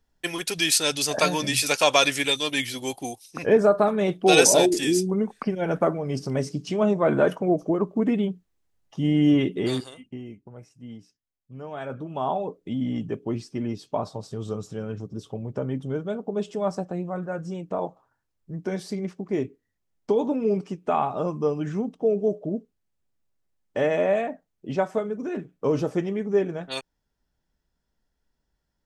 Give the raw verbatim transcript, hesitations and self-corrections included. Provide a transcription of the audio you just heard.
Tem muito disso, né? Dos É, antagonistas acabarem virando amigos do Goku. exatamente, pô, Interessante o, isso. o único que não era antagonista, mas que tinha uma rivalidade com o Goku era o Kuririn, que Uhum. ele, como é que se diz? Não era do mal, e depois que eles passam assim, os anos treinando juntos, eles ficam muito amigos mesmo, mas no começo tinha uma certa rivalidadezinha e tal. Então isso significa o quê? Todo mundo que tá andando junto com o Goku é já foi amigo dele, ou já foi inimigo dele, né?